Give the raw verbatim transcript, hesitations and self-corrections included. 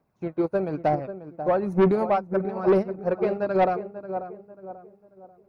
CTO से मिलता है। तो आज इस वीडियो में बात करने वाले हैं घर के अंदर अगर आप